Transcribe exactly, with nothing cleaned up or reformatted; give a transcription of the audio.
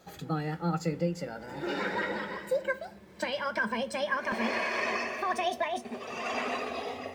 by uh, R two D two, I don't know. Tea, coffee? Tea or coffee, tea or coffee. Four teas, please.